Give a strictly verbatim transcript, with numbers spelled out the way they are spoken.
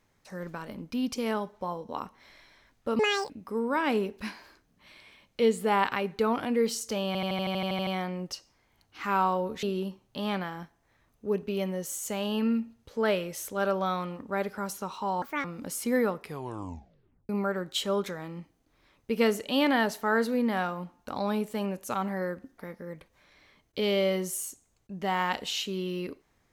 heard about it in detail, blah, blah, blah. But my gripe is that I don't understand how she, Anna, would be in the same place, let alone right across the hall from a serial killer who murdered children. Because Anna, as far as we know, the only thing that's on her record is that she